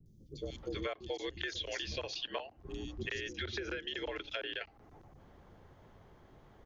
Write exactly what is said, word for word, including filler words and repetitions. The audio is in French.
va provoquer son licenciement et tous ses amis vont le trahir.